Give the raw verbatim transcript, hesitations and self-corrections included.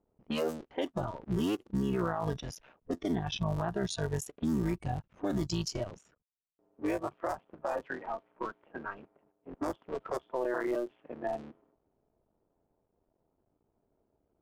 Theo Tidwell, lead meteorologist with the National Weather Service in Eureka, for the details. We have a frost advisory out for tonight in most of the coastal areas, and then